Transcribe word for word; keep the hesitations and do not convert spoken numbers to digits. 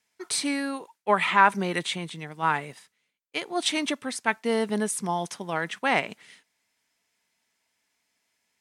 To or have made a change in your life, it will change your perspective in a small to large way.